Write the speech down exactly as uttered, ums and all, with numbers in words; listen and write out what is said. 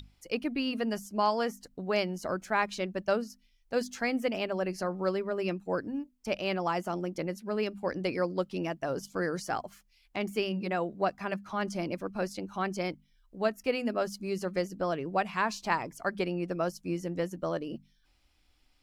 It could be even the smallest wins or traction, but those those trends and analytics are really, really important to analyze on LinkedIn. It's really important that you're looking at those for yourself and seeing, you know, what kind of content, if we're posting content, what's getting the most views or visibility? What hashtags are getting you the most views and visibility?